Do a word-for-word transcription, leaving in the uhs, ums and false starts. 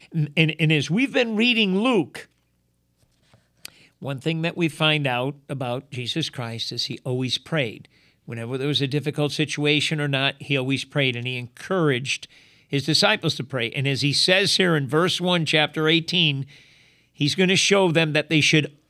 And, and, and as we've been reading Luke, one thing that we find out about Jesus Christ is he always prayed. Whenever there was a difficult situation or not, he always prayed, and he encouraged his disciples to pray. And as he says here in verse one, chapter eighteen, he's going to show them that they should